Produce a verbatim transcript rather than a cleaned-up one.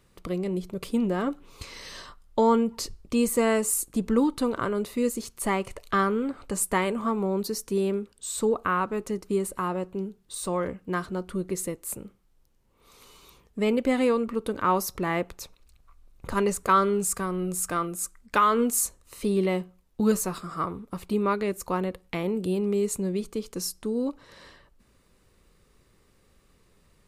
bringen, nicht nur Kinder. Und dieses, die Blutung an und für sich zeigt an, dass dein Hormonsystem so arbeitet, wie es arbeiten soll, nach Naturgesetzen. Wenn die Periodenblutung ausbleibt, kann es ganz, ganz, ganz, ganz viele Ursachen haben. Auf die mag ich jetzt gar nicht eingehen. Mir ist nur wichtig, dass du